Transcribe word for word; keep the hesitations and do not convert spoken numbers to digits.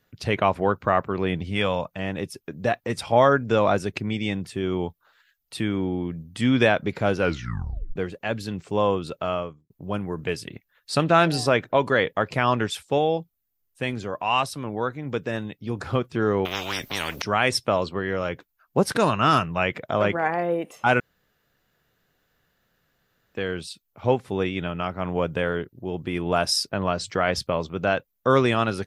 take off work properly and heal. And it's that it's hard though as a comedian to to do that, because as there's ebbs and flows of when we're busy. Sometimes it's like, oh great, our calendar's full, things are awesome and working, but then you'll go through, you know, dry spells where you're like, what's going on? Like, I like, right. I don't. There's hopefully, you know, knock on wood, there will be less and less dry spells, but that early on as a